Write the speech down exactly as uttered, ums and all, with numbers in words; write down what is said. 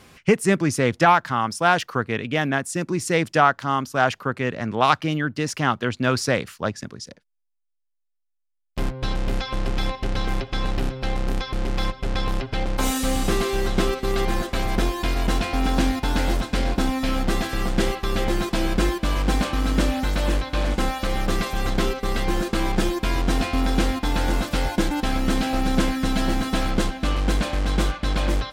Hit simplysafe.com slash crooked. Again, that's simplysafe.com slash crooked and lock in your discount. There's no safe like SimpliSafe.